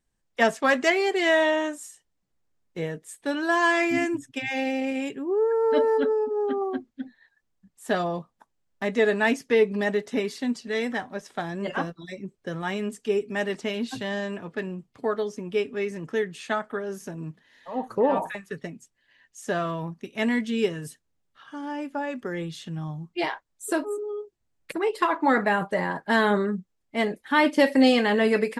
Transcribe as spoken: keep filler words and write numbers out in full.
Guess what day it is? It's the Lionsgate. Woo! So I did a nice big meditation today. That was fun. Yeah. The, the Lionsgate meditation opened portals and gateways and cleared chakras and oh, cool. all kinds of things. So the energy is high vibrational. Yeah. So can we talk more about that? Um, and hi, Tiffany. And I know you'll be coming